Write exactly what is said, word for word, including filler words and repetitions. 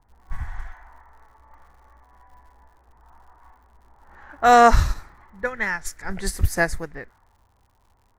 Ugh, don't ask. I'm just obsessed with it.